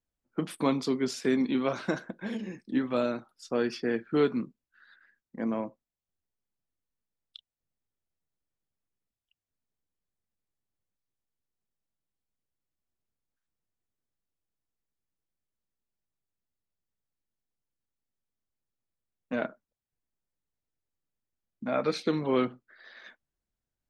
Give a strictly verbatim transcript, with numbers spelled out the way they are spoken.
hüpft man so gesehen über, über solche Hürden. Genau. Ja, ja, das stimmt wohl.